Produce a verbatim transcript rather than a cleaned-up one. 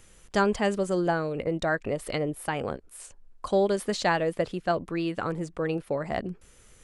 Dantes was alone in darkness and in silence, cold as the shadows that he felt breathe on his burning forehead.